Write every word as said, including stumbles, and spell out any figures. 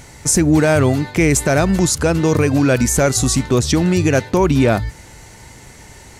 aseguraron que estarán buscando regularizar su situación migratoria